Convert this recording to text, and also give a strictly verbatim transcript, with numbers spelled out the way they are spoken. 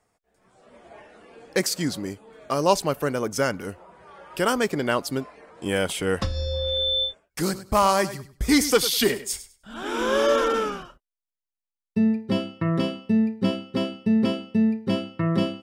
Excuse me, I lost my friend Alexander. Can I make an announcement? Yeah, sure. Goodbye, you piece of shit!